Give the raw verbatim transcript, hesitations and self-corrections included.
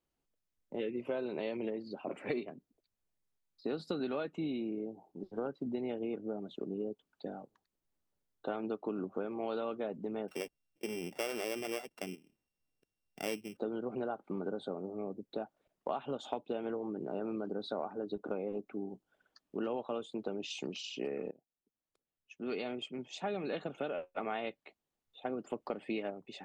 هي دي فعلا ايام العز حرفيا. بس يا اسطى دلوقتي، دلوقتي الدنيا غير بقى، مسؤوليات وبتاع الكلام ده كله، فاهم؟ هو ده وجع الدماغ. لكن فعلا ايام الواحد كان عادي، انت بنروح نلعب في المدرسة ونروح نقعد وبتاع، واحلى صحاب تعملهم من ايام المدرسة، واحلى ذكريات و... واللي هو خلاص انت مش مش مش يعني مش مفيش حاجة من الاخر فارقة معاك، مفيش حاجة بتفكر فيها، مفيش